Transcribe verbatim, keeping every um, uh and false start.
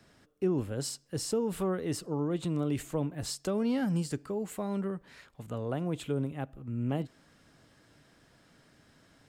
Ilves. Silver is originally from Estonia and he's the co-founder of the language learning app Magic.